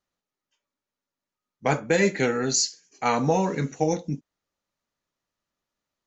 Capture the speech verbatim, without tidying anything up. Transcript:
But bakers are more important.